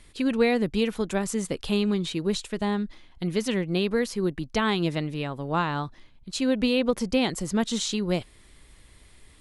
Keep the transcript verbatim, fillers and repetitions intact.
She would wear the beautiful dresses that came when she wished for them, and visit her neighbors who would be dying of envy all the while, and she would be able to dance as much as she wished.